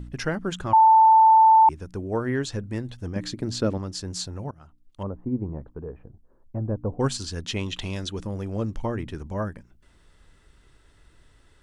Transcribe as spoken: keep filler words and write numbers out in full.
The trappers confirmed that the warriors had been to the Mexican settlements in Sonora on a thieving expedition, and that the horses had changed hands with only one party to the bargain.